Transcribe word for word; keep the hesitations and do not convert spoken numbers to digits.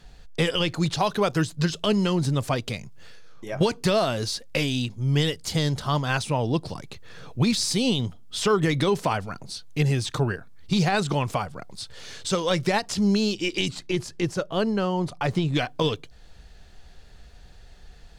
It, like we talk about, there's there's unknowns in the fight game. Yeah. What does a minute ten Tom Aspinall look like? We've seen Sergey go five rounds in his career. He has gone five rounds. So like that to me, it, it's it's it's the unknowns. I think you got oh, look.